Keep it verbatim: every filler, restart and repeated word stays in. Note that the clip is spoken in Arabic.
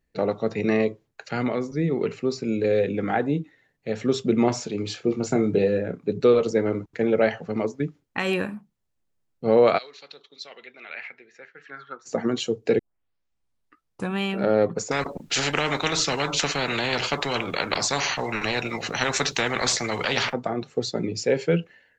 علاقات هناك، فاهم قصدي؟ والفلوس اللي اللي معاه دي هي فلوس بالمصري، مش فلوس مثلا ب- بالدولار زي ما المكان اللي رايحه، فاهم قصدي؟ ايوه. فهو اول فتره بتكون صعبه جدا على اي حد بيسافر، في ناس ما بتستحملش وبترجع. تمام. أه بس انا بشوف برغم كل الصعوبات، بشوفها ان هي الخطوه ال- الاصح، وان هي المف- حاجه المفروض تتعمل اصلا لو اي حد عنده فرصه انه يسافر.